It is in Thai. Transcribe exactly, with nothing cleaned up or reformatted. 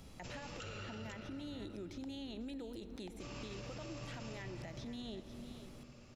แต่ภาพตัวเองทำงานที่นี่อยู่ที่นี่ไม่รู้อีกกี่สิบปีก็ต้องทำงานแต่ที่นี่